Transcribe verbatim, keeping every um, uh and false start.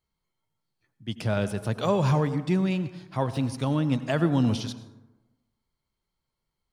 Because it's like, oh, how are you doing? How are things going? And everyone was just